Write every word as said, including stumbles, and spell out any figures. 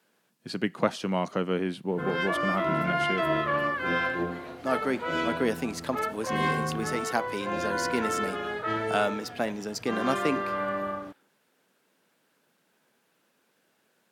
it's a big question mark over his what, what, what's going to happen next year. No, I agree. I agree. I think he's comfortable, isn't he? He's, he's happy in his own skin, isn't he? Um, he's playing in his own skin, and I think